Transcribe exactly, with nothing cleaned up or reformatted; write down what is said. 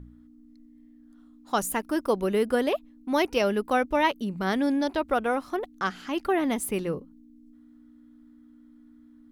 সঁচাকৈ ক'বলৈ গ'লে মই তেওঁলোকৰ পৰা ইমান উন্নত প্ৰদৰ্শন আশাই কৰা নাছিলোঁ।